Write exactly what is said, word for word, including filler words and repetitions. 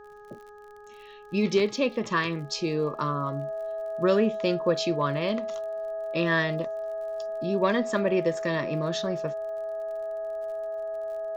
You did take the time to um, really think what you wanted, and you wanted somebody that's going to emotionally fulfill